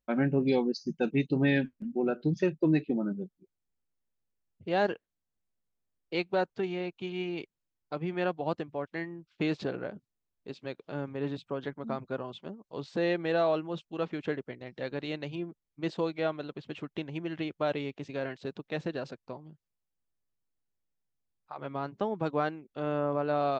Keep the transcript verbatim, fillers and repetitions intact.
Requirement होगी obviously, तभी तुम्हें बोला। तुम फिर तुमने क्यों मना कर दिया? यार एक बात तो ये है कि अभी मेरा बहुत इंपॉर्टेंट फेज चल रहा है इसमें, अ, मेरे जिस प्रोजेक्ट में काम कर रहा हूँ उसमें, उससे मेरा ऑलमोस्ट पूरा फ्यूचर डिपेंडेंट है। अगर ये नहीं मिस हो गया, मतलब इसमें छुट्टी नहीं मिल रही पा रही है किसी कारण से, तो कैसे जा सकता हूँ मैं? हाँ मैं मानता हूँ भगवान अ, वाला